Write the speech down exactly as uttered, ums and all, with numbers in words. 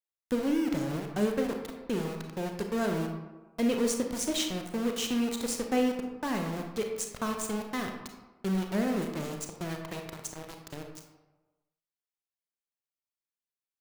The window overlooked a field called the Grove, and it was the position from which she used to survey the crown of Dick's passing hat in the early days of their acquaintance and meetings.